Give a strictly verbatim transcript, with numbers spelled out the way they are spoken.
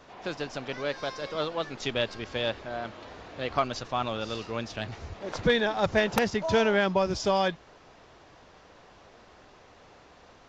Fizz did some good work, but it wasn't too bad, to be fair. Um, they can't miss a final with a little groin strain. It's been a, a fantastic turnaround by the side.